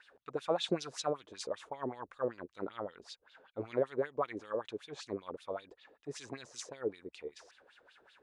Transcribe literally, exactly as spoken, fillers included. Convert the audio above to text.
But the fashions of savages are far more permanent than ours, and whenever their bodies are artificially modified, this is necessarily the case.